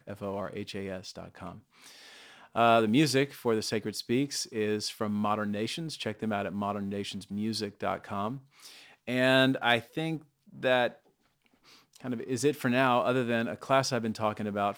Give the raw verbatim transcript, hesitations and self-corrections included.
F O R H A S dot com. Uh, the music for The Sacred Speaks is from Modern Nations. Check them out at modern nations music dot com. And I think that kind of is it for now, other than a class I've been talking about